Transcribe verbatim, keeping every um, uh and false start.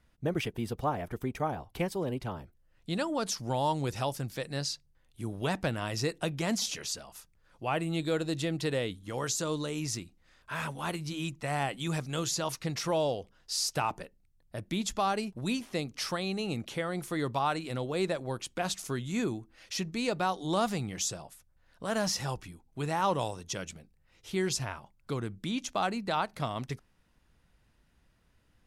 Membership fees apply after free trial. Cancel anytime. You know what's wrong with health and fitness? You weaponize it against yourself. Why didn't you go to the gym today? You're so lazy. Ah, why did you eat that? You have no self-control. Stop it. At Beachbody, we think training and caring for your body in a way that works best for you should be about loving yourself. Let us help you without all the judgment. Here's how. Go to beachbody dot com to